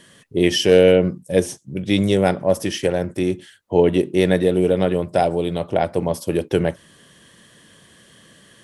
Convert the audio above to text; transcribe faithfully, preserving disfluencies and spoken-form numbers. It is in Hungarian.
És ez nyilván azt is jelenti, hogy én egyelőre nagyon távolinak látom azt, hogy a tömeg